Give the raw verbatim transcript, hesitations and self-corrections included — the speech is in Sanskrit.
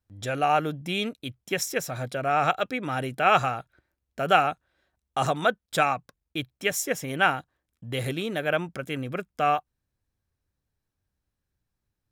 जलालुद्दीन् इत्यस्य सहचराः अपि मारिताः, तदा अहमद् चाप् इत्यस्य सेना देहलीनगरं प्रति निवृत्ता।